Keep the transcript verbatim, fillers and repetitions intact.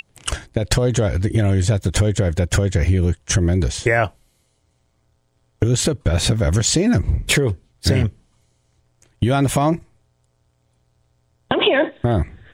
That toy drive, you know, he was at the toy drive. That toy drive, he looked tremendous. Yeah. It was the best I've ever seen him. True. Same. Yeah. You on the phone? I'm here. Oh.